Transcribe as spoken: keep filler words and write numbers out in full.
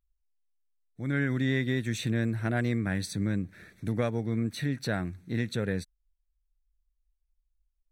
오늘 우리에게 주시는 하나님 말씀은 누가복음 칠 장 일 절에서